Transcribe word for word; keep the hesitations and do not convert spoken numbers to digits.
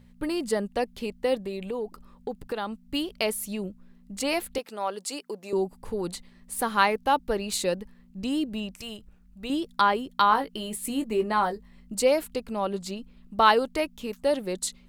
ਆਪਣੇ ਜਨਤਕ ਖੇਤਰ ਦੇ ਲੋਕ ਉਪਕ੍ਰਮ ਪੀ ਐੱਸ ਯੂ, ਜੈਵ ਟੈਕਨੋਲੋਜੀ ਉਦਯੋਗ ਖੋਜ ਸਹਾਇਤਾ ਪਰਿਸ਼ਦ D B T B I R A ਸੀ ਦੇ ਨਾਲ ਜੈਵ ਟੈਕਨੋਲੋਜੀ ਬਾਇਓਟੈਕ ਖੇਤਰ ਵਿੱਚ